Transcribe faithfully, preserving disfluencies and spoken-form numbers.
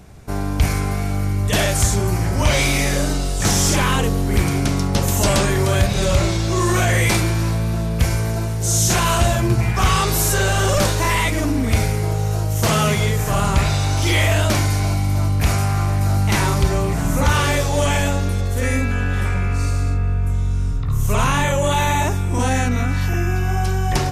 That's the way it shall be. Falling when the rain, silent bombs will hang on me. Falling if I can, I'm gonna fly well things, fly well when I